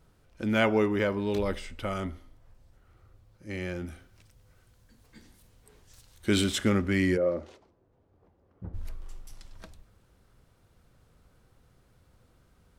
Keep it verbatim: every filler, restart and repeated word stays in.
And that way we have a little extra time. And because it's going to be uh,